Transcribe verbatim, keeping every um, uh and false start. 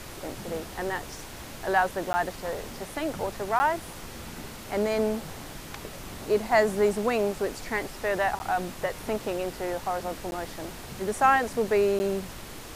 density, and that allows the glider to, to sink or to rise. And then it has these wings which transfer that, um, that sinking into horizontal motion. The science will be